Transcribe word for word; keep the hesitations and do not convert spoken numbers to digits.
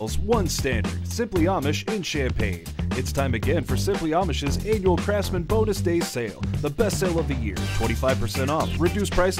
One standard, Simply Amish in Champaign. It's time again for Simply Amish's annual Craftsman Bonus Day sale, the best sale of the year. twenty-five percent off, reduced prices